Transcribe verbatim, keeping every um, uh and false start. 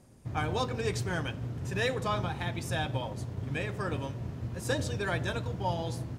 All right, welcome to the experiment. Today we're talking about Happy Sad balls. You may have heard of them. Essentially, they're identical balls